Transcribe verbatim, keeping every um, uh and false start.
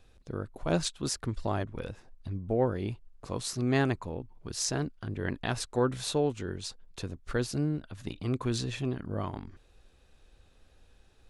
The request was complied with, and Bori, closely manacled, was sent under an escort of soldiers to the prison of the Inquisition at Rome.